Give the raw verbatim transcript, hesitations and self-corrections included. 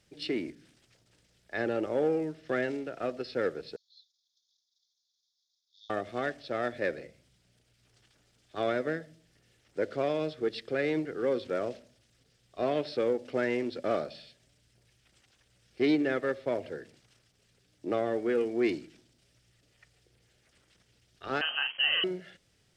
chief and an old friend of the services. Our hearts are heavy. However, the cause which claimed Roosevelt also claims us. He never faltered, nor will we. I